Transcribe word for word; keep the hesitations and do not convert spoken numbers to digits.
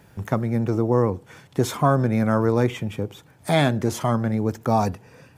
and coming into the world, disharmony in our relationships, and disharmony with God.